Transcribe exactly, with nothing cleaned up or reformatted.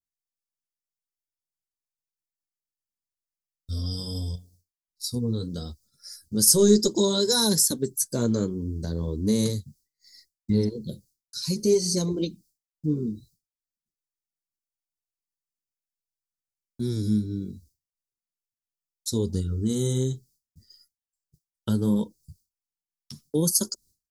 ああ、そうなんだ。まあ、そういうところが差別化なんだろうね。ね、なんか回転寿司あんまり、うん、うん、うん、うん。そうだよね。あの、大阪